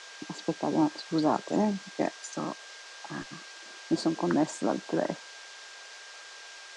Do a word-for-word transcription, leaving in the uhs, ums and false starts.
Aspettate, no, scusate, eh, perché sto, ah, mi sono connessa dal play.